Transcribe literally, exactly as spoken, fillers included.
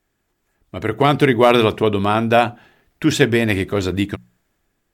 Ma per quanto riguarda la tua domanda, tu sai bene che cosa dicono